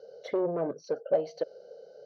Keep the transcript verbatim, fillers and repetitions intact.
two months of place to